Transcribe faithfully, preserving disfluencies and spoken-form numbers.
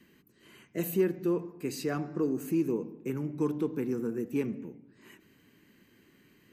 Es cierto que se han producido en un corto periodo de tiempo.